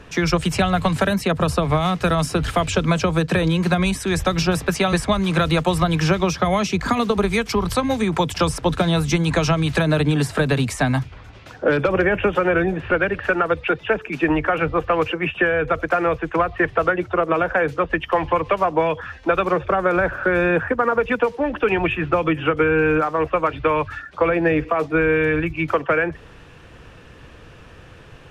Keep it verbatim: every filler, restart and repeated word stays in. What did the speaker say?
Czy już oficjalna konferencja prasowa, teraz trwa przedmeczowy trening. Na miejscu jest także specjalny wysłannik Radia Poznań Grzegorz Hałasik. Halo, dobry wieczór. Co mówił podczas spotkania z dziennikarzami trener Niels Frederiksen? Dobry wieczór, trener Niels Frederiksen nawet przez czeskich dziennikarzy został oczywiście zapytany o sytuację w tabeli, która dla Lecha jest dosyć komfortowa, bo na dobrą sprawę Lech chyba nawet jutro punktu nie musi zdobyć, żeby awansować do kolejnej fazy Ligi Konferencji.